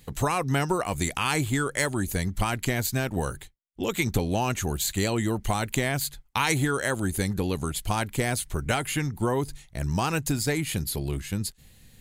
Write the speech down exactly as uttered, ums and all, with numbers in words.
a proud member of the I Hear Everything Podcast Network. Looking to launch or scale your podcast? I Hear Everything delivers podcast production, growth, and monetization solutions